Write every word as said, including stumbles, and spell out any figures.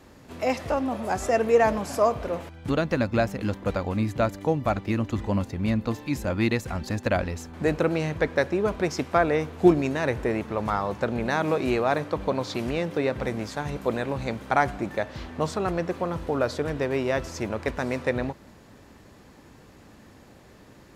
Esto nos va a servir a nosotros. Durante la clase, los protagonistas compartieron sus conocimientos y saberes ancestrales. Dentro de mis expectativas principales es culminar este diplomado, terminarlo y llevar estos conocimientos y aprendizajes y ponerlos en práctica, no solamente con las poblaciones de V I H, sino que también tenemos